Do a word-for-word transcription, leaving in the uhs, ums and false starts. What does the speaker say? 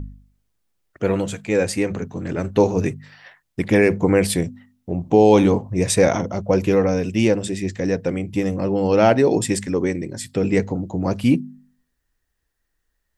pero uno se queda siempre con el antojo de, de querer comerse un pollo, ya sea a, a cualquier hora del día. No sé si es que allá también tienen algún horario o si es que lo venden así todo el día como, como aquí.